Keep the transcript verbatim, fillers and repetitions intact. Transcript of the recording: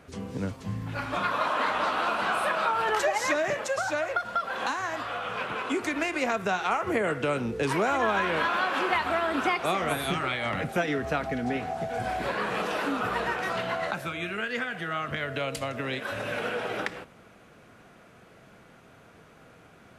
you know. Just saying, just saying. And you could maybe have that arm hair done as well. While you're... I'll do that girl in Texas. All right, all right, all right. I thought you were talking to me. I thought you'd already had your arm hair done, Marguerite.